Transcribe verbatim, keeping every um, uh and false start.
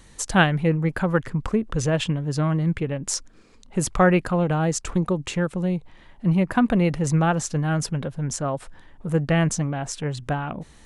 This time he had recovered complete possession of his own impudence. His party-colored eyes twinkled cheerfully, and he accompanied his modest announcement of himself with a dancing master's bow.